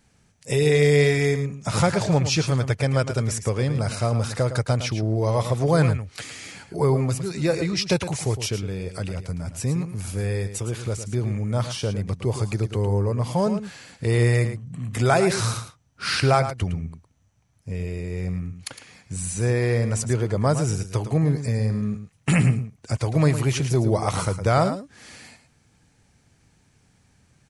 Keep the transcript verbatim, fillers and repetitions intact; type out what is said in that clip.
אחר כך הוא ממשיך ומתקן מעט את המספרים, לאחר מחקר קטן שהוא ערך עבורנו. היו שתי תקופות של עליית הנאצים, וצריך להסביר מונח שאני בטוח אגיד אותו לא נכון, גלייך שלגטונג. זה, נסביר רגע מה זה, זה תרגום, התרגום העברי של זה הוא האחדה,